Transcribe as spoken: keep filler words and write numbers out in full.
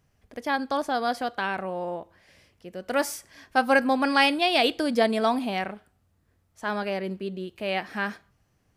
tercantol sama Shotaro gitu. Terus favorit momen lainnya ya itu Johnny Long Hair sama kayak Rin P D, kayak hah